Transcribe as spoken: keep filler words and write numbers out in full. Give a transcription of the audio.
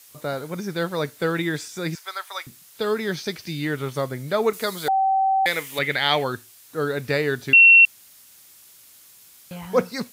that. What is he there for like thirty or he's been there for like thirty or sixty years or something. No one comes there of like an hour or a day or two. Yeah. What do you